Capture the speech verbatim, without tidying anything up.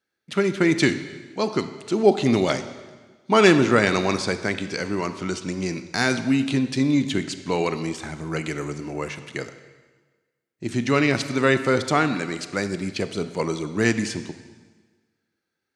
twenty twenty-two, welcome to Walking the Way. My name is Ray and I want to say thank you to everyone for listening in as we continue to explore what it means to have a regular rhythm of worship together. If you're joining us for the very first time, let me explain that each episode follows a really simple